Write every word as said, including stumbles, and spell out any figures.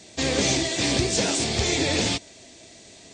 Just beat it.